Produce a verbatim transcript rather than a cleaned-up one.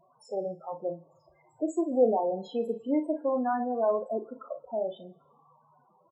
solving problems. This is Willow, and she is a beautiful nine-year-old apricot Persian.